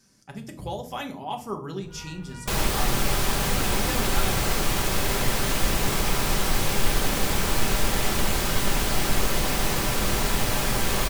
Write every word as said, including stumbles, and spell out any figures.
I think the qualifying offer really changes.